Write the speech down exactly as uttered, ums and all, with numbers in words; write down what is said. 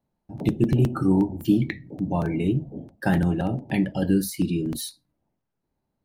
Typically grow wheat, barley, canola and other cereals.